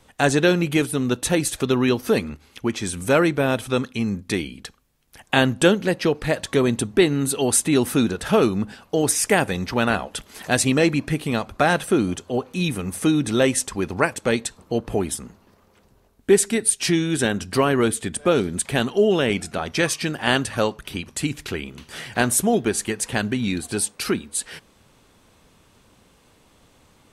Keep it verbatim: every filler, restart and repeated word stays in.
as it only gives them the taste for the real thing, which is very bad for them indeed. And don't let your pet go into bins or steal food at home or scavenge when out, as he may be picking up bad food or even food laced with rat bait or poison. Biscuits, chews and dry-roasted bones can all aid digestion and help keep teeth clean, and small biscuits can be used as treats.